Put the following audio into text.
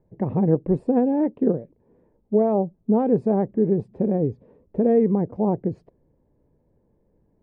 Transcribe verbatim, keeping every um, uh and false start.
like one hundred percent accurate. Well, not as accurate as today's. Today, my clock is